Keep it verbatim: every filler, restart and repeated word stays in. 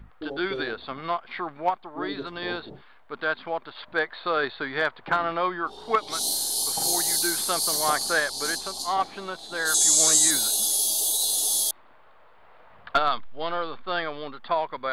to do this. I'm not sure what the reason is, but that's what the specs say. So you have to kind of know your equipment before you do something like that. But it's an option that's there if you want to use it. Um, one other thing I wanted to talk about.